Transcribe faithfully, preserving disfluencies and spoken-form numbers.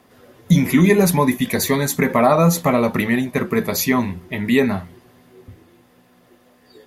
Incluye las modificaciones preparadas para la primera interpretación, en Viena.